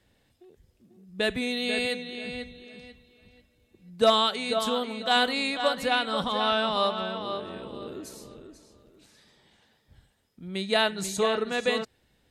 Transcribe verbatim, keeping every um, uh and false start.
ببینید داییتون غریب و تنها، میگن سرمه به